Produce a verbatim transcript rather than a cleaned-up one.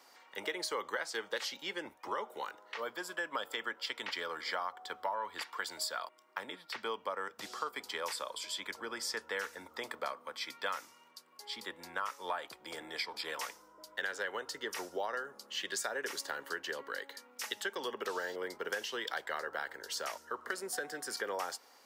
and getting so aggressive that she even broke one. So I visited my favorite chicken jailer Jacques to borrow his prison cell. I needed to build Butter the perfect jail cell so she could really sit there and think about what she'd done. She did not like the initial jailing. And as I went to give her water, she decided it was time for a jailbreak. It took a little bit of wrangling, but eventually I got her back in her cell. Her prison sentence is going to last